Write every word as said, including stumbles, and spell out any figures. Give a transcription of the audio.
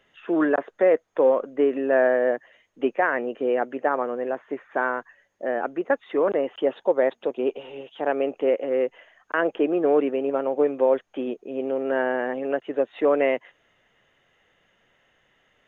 sull'aspetto del, dei cani che abitavano nella stessa eh, abitazione si è scoperto che eh, chiaramente eh, anche i minori venivano coinvolti in una, in una situazione